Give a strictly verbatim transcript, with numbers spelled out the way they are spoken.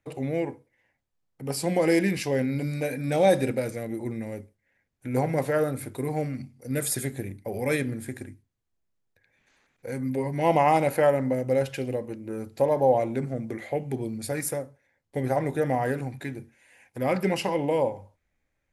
امور. بس هم قليلين شويه، الن- النوادر بقى زي ما بيقولوا النوادر، اللي هم فعلا فكرهم نفس فكري او قريب من فكري. ما معانا فعلا ب- بلاش تضرب الطلبه وعلمهم بالحب بالمسايسه. هم بيتعاملوا كده مع عيالهم كده. العيال دي ما شاء الله،